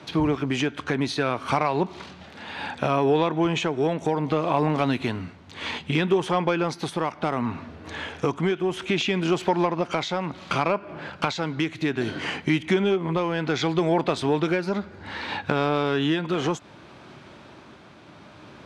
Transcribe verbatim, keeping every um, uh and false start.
Республикалық бюджеттік комиссияға қаралып, олар бойынша оң қорытынды алынған екен. Енді осыған байланысты сұрақтарым. Үкімет осы кешенді жоспарларды қашан қарап, қашан бекітеді? Өйткені мынау енді жылдың ортасы болды қазір. Енді